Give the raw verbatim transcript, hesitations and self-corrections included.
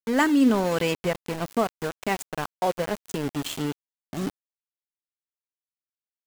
La minore per pianoforte, orchestra, opera sedici,